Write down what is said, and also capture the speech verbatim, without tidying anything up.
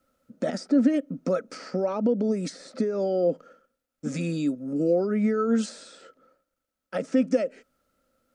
best of it, but probably still the Warriors. I think that